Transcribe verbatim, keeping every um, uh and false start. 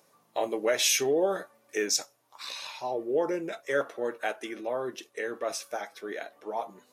On the west shore is Hawarden Airport at the large Airbus factory at Broughton.